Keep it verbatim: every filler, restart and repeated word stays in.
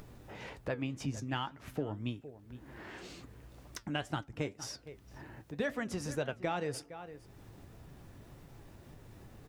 that means he's not for me. And that's not the case. The difference is, is that if God is